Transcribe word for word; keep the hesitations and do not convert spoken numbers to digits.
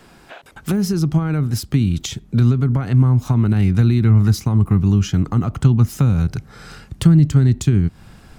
This is a part of the speech delivered by Imam Khamenei, the leader of the Islamic Revolution, on October third, twenty twenty-two.